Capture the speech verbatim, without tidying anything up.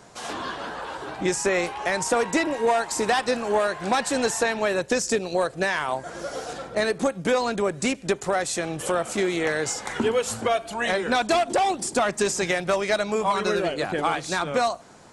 You see, and so it didn't work. See, that didn't work, much in the same way that this didn't work now. And it put Bill into a deep depression for a few years. Give us about three and, years. No, don't don't start this again, Bill. We got to move oh, on to the. Right. Yeah. Okay, all right. Now, uh, Bill.